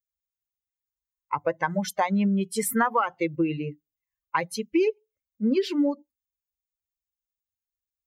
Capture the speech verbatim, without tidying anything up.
А потому что они мне тесноваты были, а теперь не жмут.